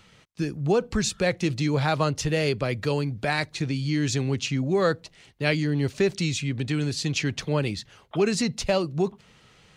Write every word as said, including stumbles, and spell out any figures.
the, what perspective do you have on today by going back to the years in which you worked? Now you're in your fifties. You've been doing this since your twenties. What does it tell? What